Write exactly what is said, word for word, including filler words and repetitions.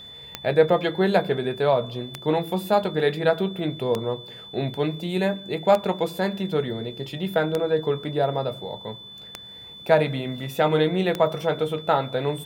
Ed è proprio quella che vedete oggi, con un fossato che le gira tutto intorno, un pontile e quattro possenti torioni che ci difendono dai colpi di arma da fuoco. Cari bimbi, siamo nel millequattrocentosettanta e non